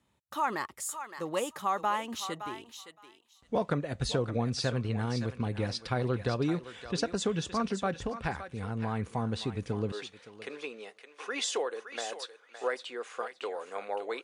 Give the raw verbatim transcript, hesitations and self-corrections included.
CarMax, CarMax, the way car buying, car should, buying be. should be. Welcome to episode Welcome one seventy-nine with my guest Tyler W. This episode is sponsored by PillPack, the online pharmacy that delivers convenient, pre-sorted meds right to your front door. No more wait